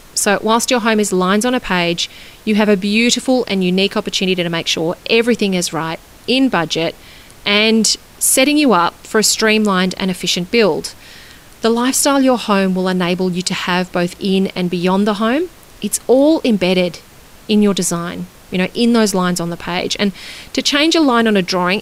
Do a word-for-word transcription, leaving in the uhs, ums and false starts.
So whilst your home is lines on a page, you have a beautiful and unique opportunity to make sure everything is right, in budget, and setting you up for a streamlined and efficient build. The lifestyle your home will enable you to have both in and beyond the home, it's all embedded in your design, you know, in those lines on the page. And to change a line on a drawing,